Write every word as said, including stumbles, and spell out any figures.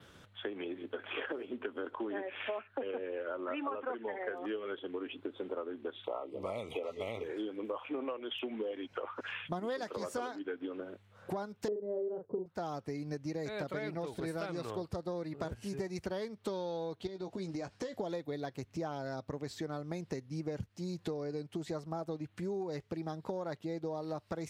sei mesi praticamente, per cui ecco. eh, alla, alla prima occasione siamo riusciti a centrare il bersaglio. Bello, chiaramente bello. Io non ho, non ho nessun merito. Manuela, chissà una... quante ne hai raccontate in diretta eh, per Trento, i nostri quest'anno. radioascoltatori, partite eh, sì. di Trento. Chiedo quindi a te qual è quella che ti ha professionalmente divertito ed entusiasmato di più, e prima ancora chiedo al presidente